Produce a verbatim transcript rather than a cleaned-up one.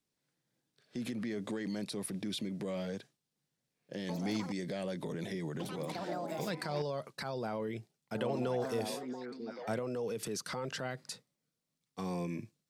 he can be a great mentor for Deuce McBride and maybe a guy like Gordon Hayward as well. I like Kyle, Kyle Lowry. I don't know if I don't know if his contract um,